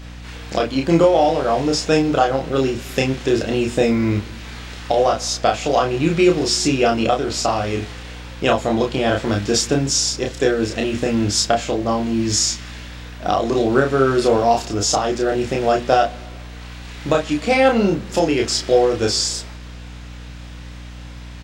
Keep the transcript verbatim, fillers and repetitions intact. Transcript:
Like, you can go all around this thing, but I don't really think there's anything all that special. I mean, you'd be able to see on the other side, you know, from looking at it from a distance, if there's anything special down these uh, little rivers or off to the sides or anything like that. But you can fully explore this